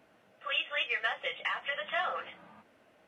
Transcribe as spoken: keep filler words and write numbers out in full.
Please leave your message after the tone.